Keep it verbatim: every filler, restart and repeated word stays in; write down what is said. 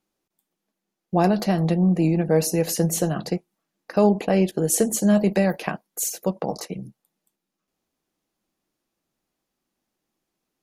While attending the University of Cincinnati, Cole played for the Cincinnati Bearcats football team.